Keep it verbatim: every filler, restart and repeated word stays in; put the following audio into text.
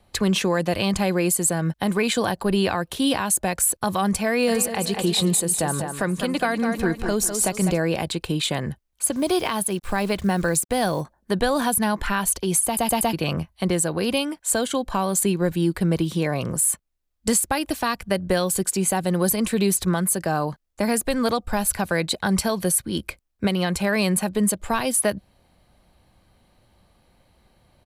to ensure that anti-racism and racial equity are key aspects of Ontario's education system, from kindergarten through post-secondary education. Submitted as a private member's bill, the bill has now passed a second reading and is awaiting Social Policy Review Committee hearings. Despite the fact that Bill sixty-seven was introduced months ago, there has been little press coverage until this week. Many Ontarians have been surprised that